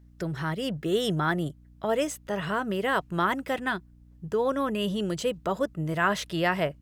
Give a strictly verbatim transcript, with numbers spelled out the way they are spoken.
तुम्हारी बेईमानी और इस तरह मेरा अपमान करना, दोनों ने ही मुझे बहुत निराश किया है।